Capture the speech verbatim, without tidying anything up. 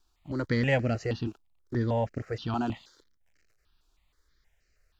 una pelea, por así decirlo, de dos profesionales.